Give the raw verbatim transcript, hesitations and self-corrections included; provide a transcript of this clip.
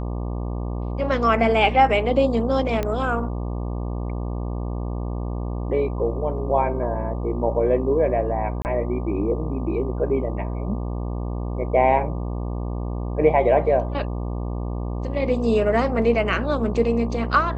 Nhưng mà ngoài Đà Lạt ra bạn đã đi những nơi nào nữa không? Đi cũng quanh quanh à, thì một là lên núi là Đà Lạt, hai là đi biển. Đi biển thì có đi Đà Nẵng, Nha Trang. Có đi hai chỗ đó chưa? Tính ra đi nhiều rồi đó, mình đi Đà Nẵng rồi, mình chưa đi Nha Trang. Ó,